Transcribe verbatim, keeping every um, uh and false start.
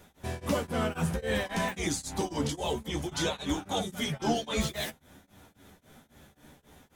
Cortando as T R. Estúdio ao vivo diário com Fidu Mais G.